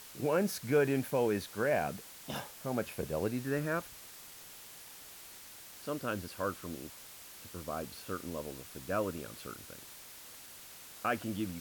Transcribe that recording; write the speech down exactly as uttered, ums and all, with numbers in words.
Once good info is grabbed, how much fidelity do they have? Sometimes it's hard for me to provide certain levels of fidelity on certain things. I can give you